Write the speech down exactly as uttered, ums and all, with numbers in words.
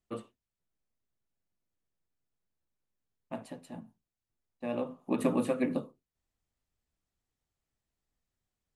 अच्छा अच्छा। चलो पूछो पूछो फिर तो।